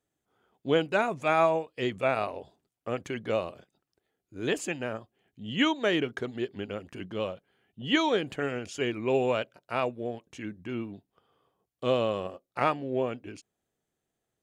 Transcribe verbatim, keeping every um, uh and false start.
When thou vow a vow unto God, listen now, you made a commitment unto God. You in turn say, Lord, I want to do, uh, I'm one to